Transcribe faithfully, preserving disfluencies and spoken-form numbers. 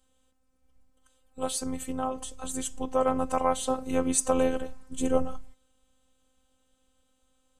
Les semifinals es disputaren a Terrassa i a Vistalegre, Girona.